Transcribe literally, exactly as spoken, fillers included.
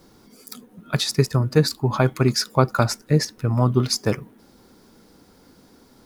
Acesta este un test cu HyperX Quadcast S pe modul stereo.